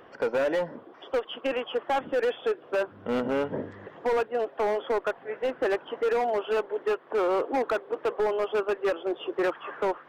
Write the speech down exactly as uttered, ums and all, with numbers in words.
Сказали? Что в четыре часа все решится. Угу. С пол одиннадцатого он шел как свидетель, а к четырем уже будет, ну, как будто бы он уже задержан с четырех часов.